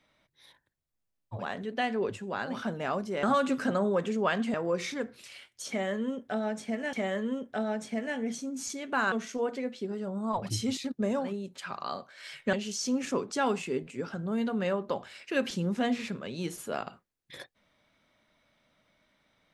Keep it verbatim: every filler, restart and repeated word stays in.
玩，就带着我去玩了，我很了解。然后就可能我就是完全，我是前呃前两前呃前两个星期吧，说这个匹克球很好，我其实没有一场，然后是新手教学局，很多东西都没有懂。这个评分是什么意思啊？